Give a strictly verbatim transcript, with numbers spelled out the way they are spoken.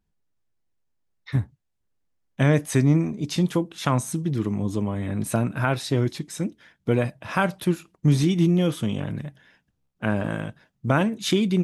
Evet, senin için çok şanslı bir durum o zaman yani. Sen her şeye açıksın. Böyle her tür müziği dinliyorsun yani. Ee, ben şeyi